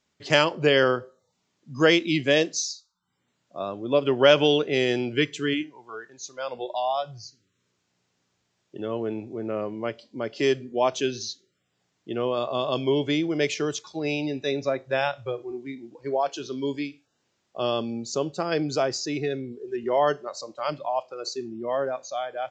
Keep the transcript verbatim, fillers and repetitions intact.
recount their great events. Uh, we love to revel in victory over insurmountable odds. You know, when when uh, my my kid watches, you know, a, a movie, we make sure it's clean and things like that. But when we he watches a movie, um, sometimes I see him in the yard. Not sometimes, often I see him in the yard outside after.